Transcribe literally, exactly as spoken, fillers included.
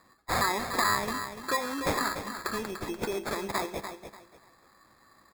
台台工厂可以直接转载。